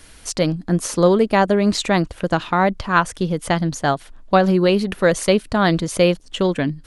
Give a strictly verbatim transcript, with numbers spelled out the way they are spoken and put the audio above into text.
and slowly gathering strength for the hard task he had set himself, while he waited for a safe time to save the children.